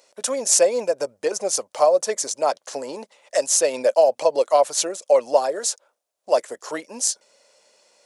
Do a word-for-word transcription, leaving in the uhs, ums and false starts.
Between saying that the business of politics is not clean and saying that all public officers are liars, like the Cretans.